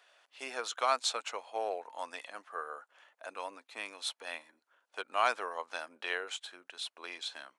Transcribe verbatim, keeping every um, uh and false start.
He has got such a hold on the emperor and on the king of Spain that neither of them dares to displease him.